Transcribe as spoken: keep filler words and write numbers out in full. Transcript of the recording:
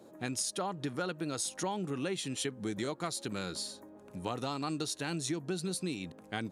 and start developing a strong relationship with your customers. Vardhan understands your business need and